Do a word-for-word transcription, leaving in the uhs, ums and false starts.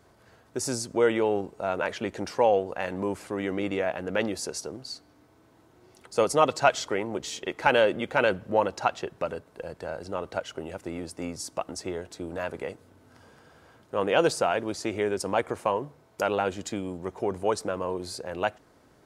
This is where you'll um, actually control and move through your media and the menu systems. So it's not a touch screen, which it kind of you kind of want to touch it, but it, it uh, is not a touch screen. You have to use these buttons here to navigate. And on the other side, we see here there's a microphone that allows you to record voice memos and lectures.